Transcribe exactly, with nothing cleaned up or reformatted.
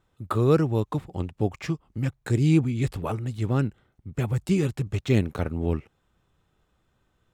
غٲر وٲقف اوٚند پوٚک چھ مےٚ قریب یِتھ ولنہٕ یوان بے وتیرٕ تہٕ بے چین کرن وول۔